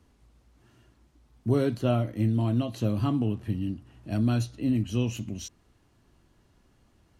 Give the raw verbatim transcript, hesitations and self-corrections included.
Words are, in my not-so-humble opinion, our most inexhaustible